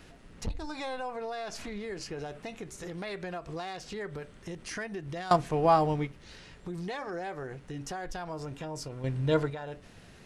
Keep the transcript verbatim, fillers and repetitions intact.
Take a look at it over the last few years, because I think it's it may have been up last year, but it trended down for a while. When we we've never ever the entire time I was on council, we never got it